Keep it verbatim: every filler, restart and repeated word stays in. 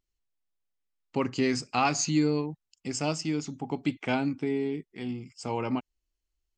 porque es ácido, es ácido, es un poco picante, el sabor amarillo